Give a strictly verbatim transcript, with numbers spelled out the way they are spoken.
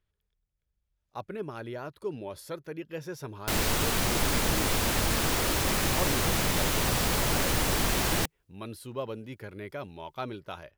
اپنے مالیات کو مؤثر طریقے سے سنبھالنے اور منصوبہ بندی کرنے کا موقع ملتا ہے۔